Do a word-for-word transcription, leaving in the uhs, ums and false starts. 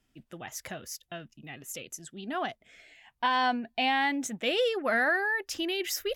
the West Coast of the United States as we know it. Um, and they were teenage sweethearts.